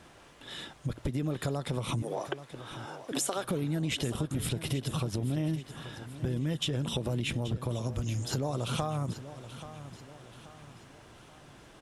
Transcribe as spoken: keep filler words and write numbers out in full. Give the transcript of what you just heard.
מקפידים על קלה כבחמורה. בסך הכל עניין השתייכות מפלגתית וכדומה, באמת שאין חובה לשמוע בכל הרבנים. זה לא הלכה.